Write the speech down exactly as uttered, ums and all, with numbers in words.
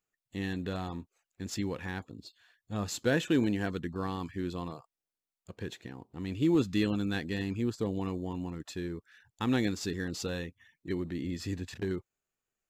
and um, and see what happens. Uh, especially when you have a DeGrom who's on a, a pitch count. I mean, he was dealing in that game. He was throwing one oh one, one oh two. I'm not going to sit here and say it would be easy to do